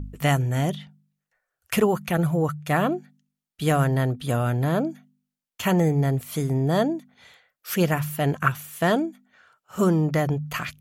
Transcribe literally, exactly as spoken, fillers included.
vänner, kråkan Håkan, björnen Björnen, kaninen Finen, giraffen Affen, hunden Tack.